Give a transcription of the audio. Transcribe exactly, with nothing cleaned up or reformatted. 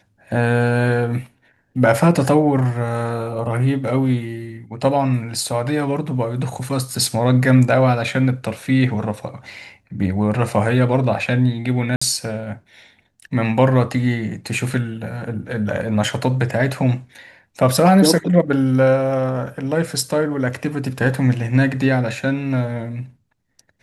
آه، بقى فيها تطور آه، رهيب قوي. وطبعا السعودية برضو بقوا يضخوا فيها استثمارات جامدة قوي علشان الترفيه والرفاه والرفاهية برضه عشان يجيبوا ناس آه، من بره تيجي تشوف ال ال ال النشاطات بتاعتهم. فبصراحة نفسي بالظبط. أجرب ال- اللايف ستايل والأكتيفيتي بتاعتهم اللي هناك دي علشان